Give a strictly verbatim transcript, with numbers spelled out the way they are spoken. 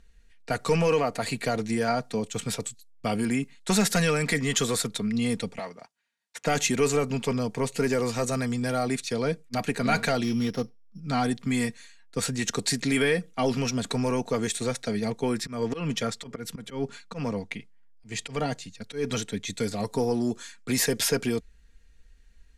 Tá komorová tachykardia, to, čo sme sa tu bavili, to sa stane len, keď niečo so srdcom. Nie je to pravda. Stačí rozvrat vnútorného prostredia, rozhádzané minerály v tele. Napríklad mm. na kálium je to, na arytmie to srdiečko citlivé a už môžeš mať komorovku a vieš to zastaviť. Alkoholici majú veľmi často pred smrťou komorovky. Vieš to vrátiť. A to je jedno, že to je, či to je z alkoholu, pri sepse, pri